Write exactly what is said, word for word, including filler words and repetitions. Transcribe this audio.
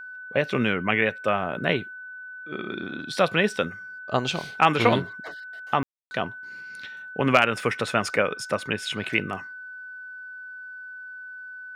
vad heter hon nu? Margareta, nej, uh, statsministern. Andersson. Andersson. Mm. Andersson. Hon är världens första svenska statsminister som är kvinna.